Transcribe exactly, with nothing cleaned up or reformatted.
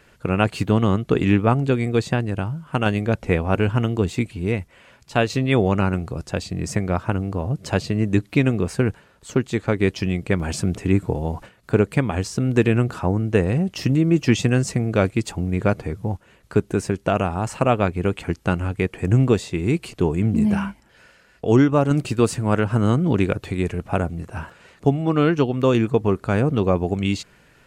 그러나 기도는 또 일방적인 것이 아니라 하나님과 대화를 하는 것이기에 자신이 원하는 것, 자신이 생각하는 것, 자신이 느끼는 것을 솔직하게 주님께 말씀드리고 그렇게 말씀드리는 가운데 주님이 주시는 생각이 정리가 되고 그 뜻을 따라 살아가기로 결단하게 되는 것이 기도입니다. 네. 올바른 기도 생활을 하는 우리가 되기를 바랍니다. 본문을 조금 더 읽어볼까요? 누가복음 이십